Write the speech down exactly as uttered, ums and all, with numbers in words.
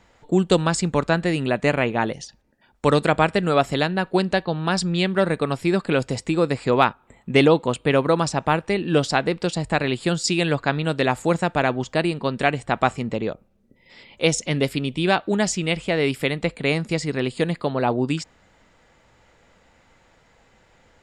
culto más importante de Inglaterra y Gales. Por otra parte, Nueva Zelanda cuenta con más miembros reconocidos que los Testigos de Jehová. De locos, pero bromas aparte, los adeptos a esta religión siguen los caminos de la fuerza para buscar y encontrar esta paz interior. Es, en definitiva, una sinergia de diferentes creencias y religiones como la budista,